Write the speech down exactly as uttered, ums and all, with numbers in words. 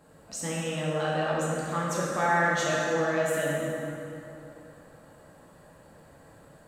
singing and love it. I was in the concert choir and show chorus, and